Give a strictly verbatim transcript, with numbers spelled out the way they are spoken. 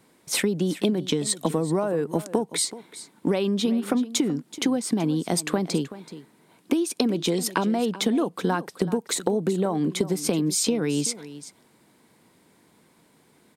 three D images of a row of books, ranging from two to as many as twenty. These images are made to look like the books all belong to the same series.